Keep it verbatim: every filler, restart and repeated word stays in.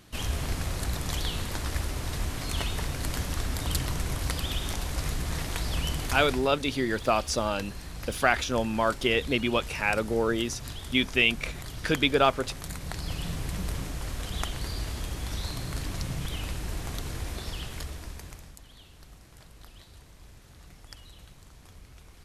I would love to hear your thoughts on the fractional market, maybe what categories you think could be good opportunities.